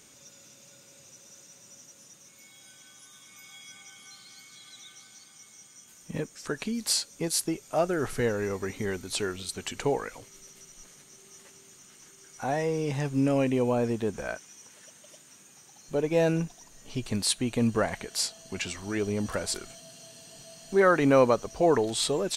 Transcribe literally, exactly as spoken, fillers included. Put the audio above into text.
Yep, for Keats, it's the other fairy over here that serves as the tutorial. I have no idea why they did that. But again, he can speak in brackets, which is really impressive. We already know about the portals, so let's